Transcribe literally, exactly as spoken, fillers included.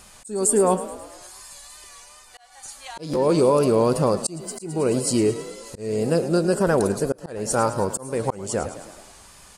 是哟是哟，哎有有有，哈进进步了一阶，哎那那那看来我的这个泰雷莎哈装备换一下，